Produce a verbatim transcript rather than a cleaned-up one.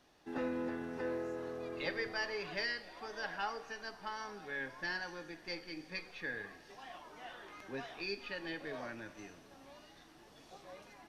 Everybody head for the house in the pond where Santa will be taking pictures with each and every one of you.